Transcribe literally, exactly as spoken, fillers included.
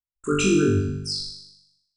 for two reasons.